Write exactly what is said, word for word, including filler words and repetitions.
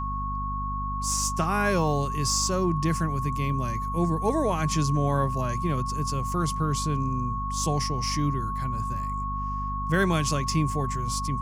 style is so different with a game like Over Overwatch is more of like, you know, it's it's a first person social shooter kind of thing. Very much like Team Fortress, Team